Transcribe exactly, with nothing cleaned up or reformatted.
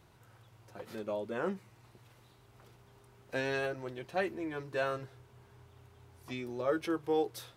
Tighten it all down. And when you're tightening them down, the larger bolt